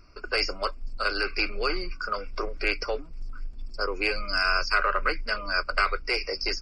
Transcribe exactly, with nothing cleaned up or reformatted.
ដីសមុទ្រលើកទីមួយក្នុងទ្រង់ទ្រាយធំរវាងសហរដ្ឋអាមេរិកនិងបណ្ដាប្រទេសដែលជា